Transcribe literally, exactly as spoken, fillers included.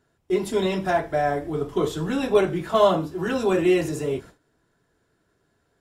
into an impact bag with a push. So really what it becomes, really what it is, is a